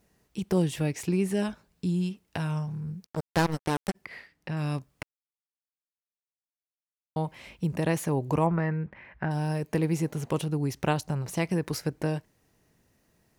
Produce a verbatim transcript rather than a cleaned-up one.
И този човек слиза и ам, оттам нататък а, интерес е огромен, а, телевизията започва да го изпраща навсякъде по света.